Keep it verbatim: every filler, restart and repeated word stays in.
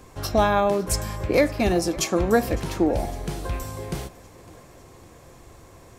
clouds. The air can is a terrific tool.